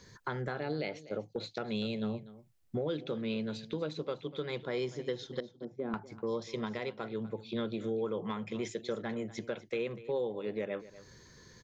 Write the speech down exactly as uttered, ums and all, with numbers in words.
Andare all'estero costa meno, molto meno. Se tu vai soprattutto nei paesi del sud-est asiatico, sì, magari paghi un pochino di volo, ma anche lì se ti organizzi per tempo, voglio dire,